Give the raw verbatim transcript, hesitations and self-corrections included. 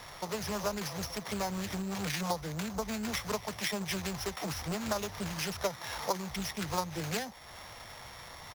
związanych z dyscyplinami zimowymi, bowiem już w roku tysiąc dziewięćset ósmym na letnich Igrzyskach Olimpijskich w Londynie